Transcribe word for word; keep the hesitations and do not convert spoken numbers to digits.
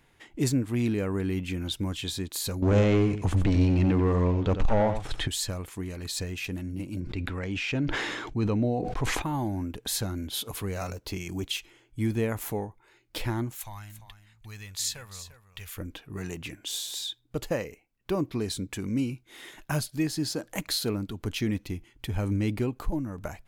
isn't really a religion as much as it's a way of being in the world, a path to self-realization and integration with a more profound sense of reality, which you therefore can find within several different religions. But hey, don't listen to me, as this is an excellent opportunity to have Miguel Conner back